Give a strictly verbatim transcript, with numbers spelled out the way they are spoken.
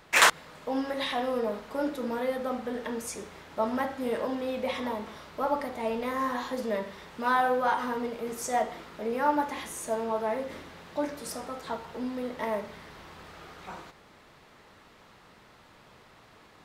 أم الحنونة كنت مريضا بالأمس، ضمتني أمي بحنان وبكت عيناها حزنا ما روأها من إنسان، واليوم تحسن وضعي قلت ستضحك أمي الآن.